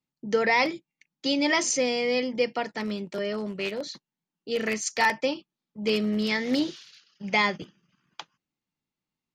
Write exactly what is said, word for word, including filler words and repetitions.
Doral tiene la sede del Departamento de Bomberos y Rescate de Miami-Dade.